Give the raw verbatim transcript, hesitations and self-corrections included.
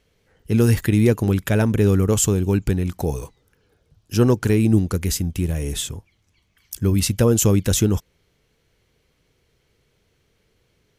Él lo describía como el calambre doloroso del golpe en el codo. Yo no creí nunca que sintiera eso. Lo visitaba en su habitación oscura.